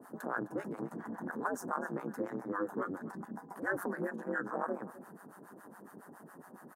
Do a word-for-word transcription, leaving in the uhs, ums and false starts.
time digging, and one started maintaining your equipment. Carefully empty your volume.